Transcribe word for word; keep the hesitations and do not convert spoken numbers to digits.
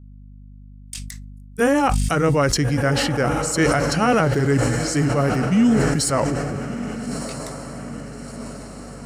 Ɗaya a raba ta gida shida sai a tara da rabi zai ba da biyu bisa uku.